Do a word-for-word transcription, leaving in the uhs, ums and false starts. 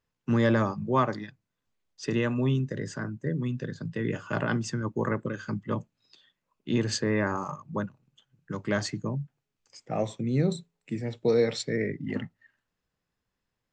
muy a la vanguardia. Sería muy interesante, muy interesante viajar. A mí se me ocurre, por ejemplo, irse a, bueno, lo clásico, Estados Unidos, quizás poderse ir